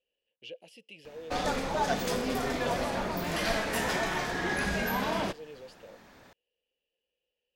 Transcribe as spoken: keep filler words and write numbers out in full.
že asi tých záujemcov nezostal.